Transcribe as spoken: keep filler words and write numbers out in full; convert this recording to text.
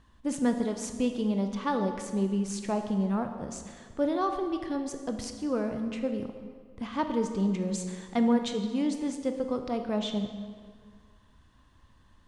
This method of speaking in italics may be striking and artless, but it often becomes obscure and trivial. The habit is dangerous, and one should use this difficult digression